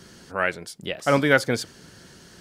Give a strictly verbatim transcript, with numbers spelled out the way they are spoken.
Horizons. Yes. I don't think that's going to